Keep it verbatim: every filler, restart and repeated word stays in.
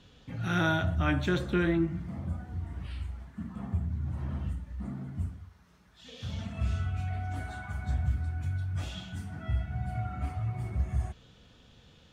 Uh, I'm just doing